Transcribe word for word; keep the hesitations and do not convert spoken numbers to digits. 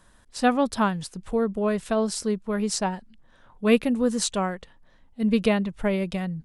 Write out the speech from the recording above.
Several times the poor boy fell asleep where he sat, wakened with a start, and began to pray again.